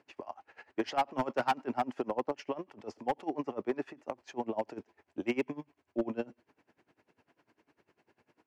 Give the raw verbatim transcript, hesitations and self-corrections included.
nicht wahr? Wir starten heute Hand in Hand für Norddeutschland und das Motto unserer Benefizaktion lautet Leben ohne